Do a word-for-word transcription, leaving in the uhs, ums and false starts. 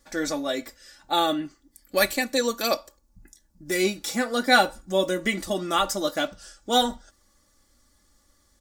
actors alike. Um, Why can't they look up? They can't look up. Well, they're being told not to look up. Well,